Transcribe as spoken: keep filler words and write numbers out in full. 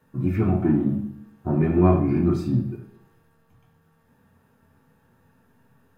Différents pays en mémoire du génocide.